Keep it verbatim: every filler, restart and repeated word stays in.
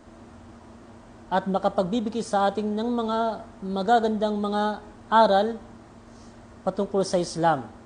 at makapagbibigay sa ating ng mga magagandang mga aral patungkol sa Islam.